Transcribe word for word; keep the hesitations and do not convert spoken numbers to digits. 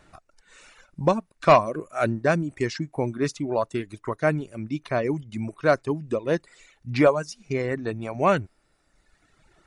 باب کار ئەندامی پێشووی کۆنگرێسی وڵاتە یەکگرتووەکانی ئەمریکایە و دیموکراتە و دەڵێت جیاوازی هەیە لە نێوان